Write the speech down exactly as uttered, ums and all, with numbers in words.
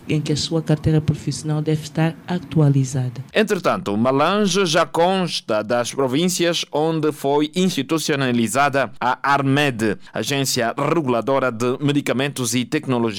em que a sua carteira profissional deve estar atualizada. Entretanto, Malange já consta das províncias onde foi institucionalizada a ARMED, Agência Reguladora de Medicamentos e Tecnologia.